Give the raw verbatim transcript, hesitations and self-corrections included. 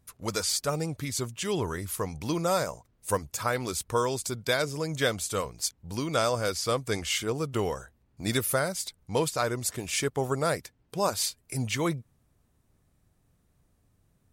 with a stunning piece of jewelry from Blue Nile. From timeless pearls to dazzling gemstones, Blue Nile has something she'll adore. Need it fast? Most items can ship overnight. Plus, enjoy